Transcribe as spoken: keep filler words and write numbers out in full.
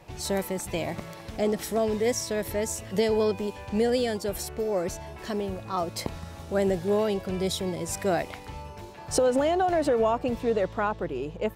surface there. And from this surface, there will be millions of spores coming out when the growing condition is good. So as landowners are walking through their property, if